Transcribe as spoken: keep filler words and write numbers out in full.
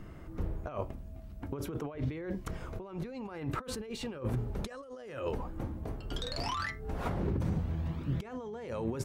Oh, what's with the white beard? Well, I'm doing my impersonation of Galileo. Galileo was